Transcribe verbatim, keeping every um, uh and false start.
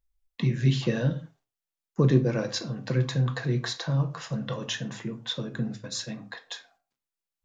Die Wicher wurde bereits am dritten Kriegstag von deutschen Flugzeugen versenkt.